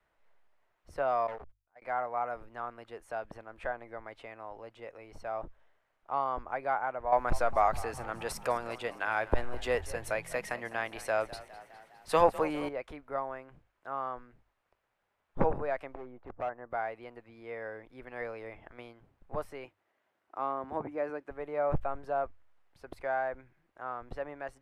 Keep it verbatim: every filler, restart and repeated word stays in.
So I got a lot of non-legit subs, and I'm trying to grow my channel legitly. So um, I got out of all my sub boxes, and I'm just going legit now. I've been legit since like six hundred ninety subs. So hopefully I keep growing. Um, hopefully I can be a YouTube partner by the end of the year, or even earlier. I mean, we'll see. Um, hope you guys liked the video. Thumbs up, subscribe, um, send me a message.